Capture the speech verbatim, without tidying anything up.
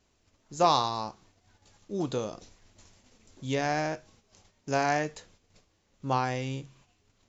that would yet let my